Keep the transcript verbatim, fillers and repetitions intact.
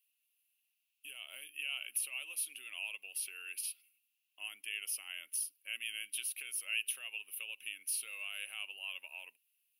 Yeah, I, yeah. So I listened to an Audible series on data science. I mean, and just because I travel to the Philippines, so I have a lot of Audible